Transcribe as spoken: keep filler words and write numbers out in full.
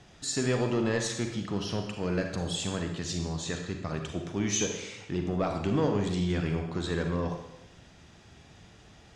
Sévérodonetsk qui concentre l'attention. Elle est quasiment encerclée par les troupes russes. Les bombardements russes d'hier y ont causé la mort